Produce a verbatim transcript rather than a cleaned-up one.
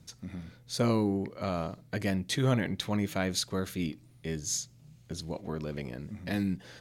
Mm-hmm. So uh, again, two hundred twenty-five square feet is is what we're living in. Mm-hmm. And